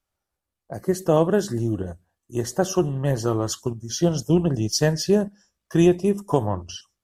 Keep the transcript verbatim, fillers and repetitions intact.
Aquesta obra és lliure i està sotmesa a les condicions d'una llicència Creative Commons.